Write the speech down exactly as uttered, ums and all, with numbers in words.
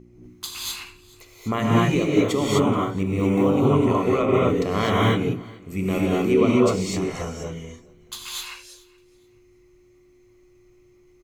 Mayai ya kuchoma ni miongoni mwa vyakula vya mtaani vinavyoliwa nchini Tanzania.